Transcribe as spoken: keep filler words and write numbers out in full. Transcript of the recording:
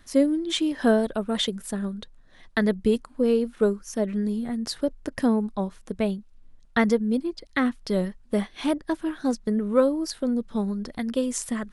Soon she heard a rushing sound, and a big wave rose suddenly and swept the comb off the bank. And a minute after, the head of her husband rose from the pond and gazed sadly